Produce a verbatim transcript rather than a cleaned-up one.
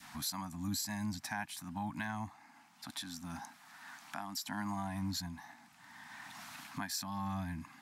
with some of the loose ends attached to the boat now, such as the bow and stern lines and my saw and